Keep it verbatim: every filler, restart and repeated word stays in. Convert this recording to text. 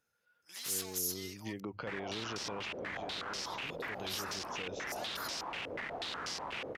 w jego karierze, że teraz pójdzie do podejrzenia kwestii.